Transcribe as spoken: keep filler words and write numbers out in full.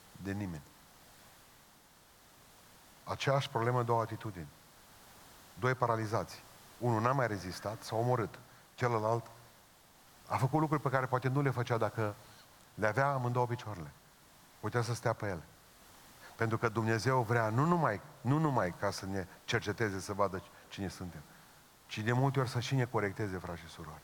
de nimeni. Aceeași problemă, două atitudini. Doi paralizați. Unul n-a mai rezistat, s-a omorât. Celălalt a făcut lucruri pe care poate nu le făcea dacă le avea amândouă picioarele. Putea să stea pe ele. Pentru că Dumnezeu vrea nu numai, nu numai ca să ne cerceteze, să vadă cine suntem, ci de multe ori să și ne corecteze, frați și surori.